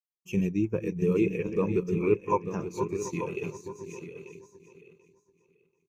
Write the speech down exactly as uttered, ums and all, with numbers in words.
کندی و ادعای اقدام به ترور پاپ توسط سی آی ای